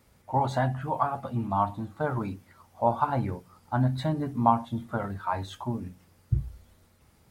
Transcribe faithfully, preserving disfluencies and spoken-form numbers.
Grossack grew up in Martins Ferry, Ohio, and attended Martins Ferry High School.